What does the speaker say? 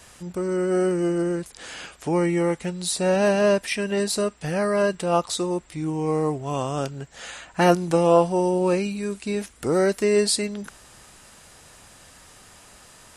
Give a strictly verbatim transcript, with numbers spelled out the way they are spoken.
birth. For your conception is a paradoxal pure one, and the whole way you give birth is in